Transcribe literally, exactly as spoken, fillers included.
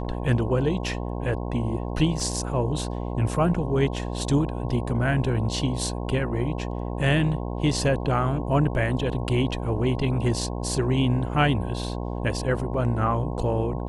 in the village at the priest's house, in front of which stood the commander-in-chief's carriage, and he sat down on the bench at the gate awaiting his Serene Highness, as everyone now called